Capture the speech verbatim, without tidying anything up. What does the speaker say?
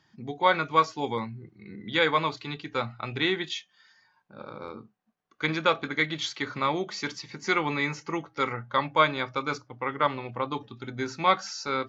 Буквально два слова. Я Ивановский Никита Андреевич, кандидат педагогических наук, сертифицированный инструктор компании Autodesk по программному продукту три дэ эс Max,